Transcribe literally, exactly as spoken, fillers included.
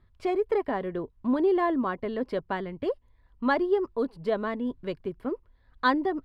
చరిత్రకారుడు ముని లాల్ మాటల్లో చెప్పాలంటే, మరియమ్ ఉజ్ జమానీ వ్యక్తిత్వం, అందం